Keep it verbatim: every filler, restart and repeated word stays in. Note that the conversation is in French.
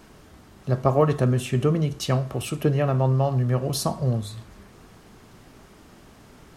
La parole est à Monsieur Dominique Tian, pour soutenir l'amendement numéro cent onze.